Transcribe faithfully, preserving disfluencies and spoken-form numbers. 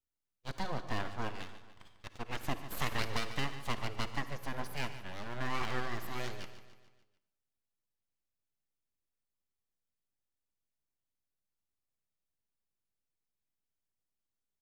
No te gusta el forno. El forno se, se reinventa, se reinventa así solo siempre. Uno no deja de hacer.